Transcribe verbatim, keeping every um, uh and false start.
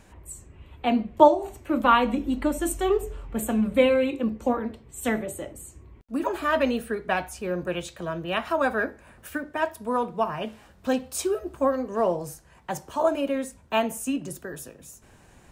and both provide the ecosystems with some very important services. We don't have any fruit bats here in British Columbia. However, fruit bats worldwide play two important roles as pollinators and seed dispersers.